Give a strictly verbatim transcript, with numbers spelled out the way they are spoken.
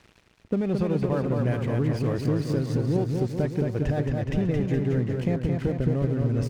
The Minnesota Department of Natural Resources says the wolf suspected of attacking a teenager during a camping trip in northern Minnesota